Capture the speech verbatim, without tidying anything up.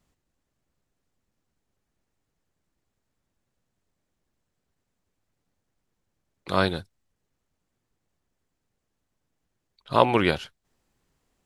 Aynen. Hamburger.